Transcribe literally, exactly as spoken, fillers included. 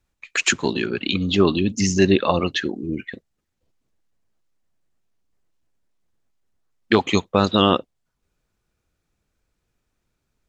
Küçük oluyor böyle ince oluyor. Dizleri ağrıtıyor uyurken. Yok yok ben sana